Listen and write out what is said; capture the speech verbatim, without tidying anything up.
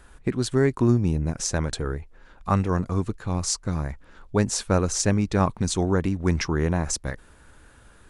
It was very gloomy in that cemetery, under an overcast sky, whence fell a semi-darkness already wintry in aspect.